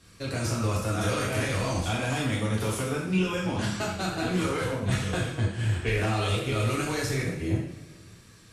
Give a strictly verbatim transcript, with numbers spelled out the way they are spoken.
Alcanzando bastante hoy, creo, vamos. Ahora Jaime, con esta oferta ni lo vemos. Ni lo vemos. Pero no, los, los lunes voy a seguir aquí, ¿eh?